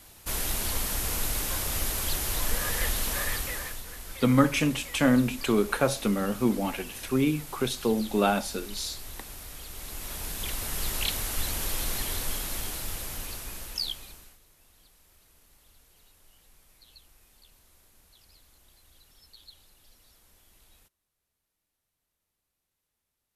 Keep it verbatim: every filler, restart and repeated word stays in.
The merchant turned to a customer who wanted three crystal glasses.